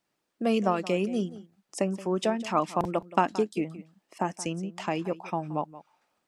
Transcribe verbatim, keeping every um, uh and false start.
未來幾年，政府將投放六百億元發展體育項目